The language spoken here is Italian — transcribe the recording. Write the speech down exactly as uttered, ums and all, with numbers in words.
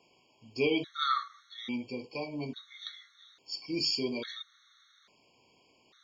Derek Entertainment scrisse una